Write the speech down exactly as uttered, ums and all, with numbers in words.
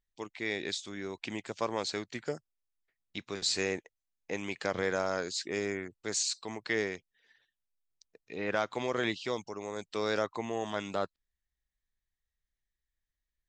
porque estudio química farmacéutica y pues eh, en mi carrera es, eh, pues como que era como religión, por un momento era como mandato